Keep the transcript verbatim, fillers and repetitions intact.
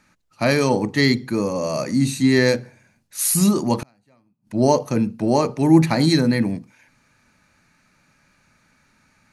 还有这个一些丝，我看薄很薄薄如蝉翼的那种